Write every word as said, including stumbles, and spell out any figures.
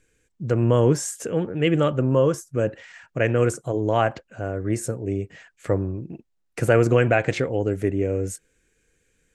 the most, maybe not the most, but what I noticed a lot uh, recently from, because I was going back at your older videos,